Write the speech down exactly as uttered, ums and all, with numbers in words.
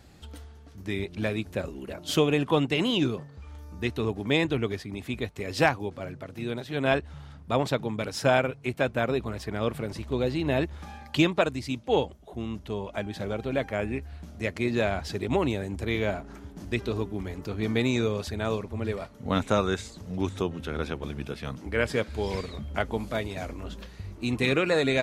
de la dictadura. Sobre el contenido de estos documentos, lo que significa este hallazgo para el Partido Nacional, vamos a conversar esta tarde con el senador Francisco Gallinal, quien participó junto a Luis Alberto Lacalle de aquella ceremonia de entrega de estos documentos. Bienvenido, senador, ¿cómo le va? Buenas tardes, un gusto, muchas gracias por la invitación. Gracias por acompañarnos. Integró la delegación